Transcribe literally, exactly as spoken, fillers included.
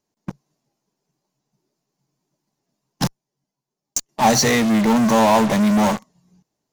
I say we don't go out anymore.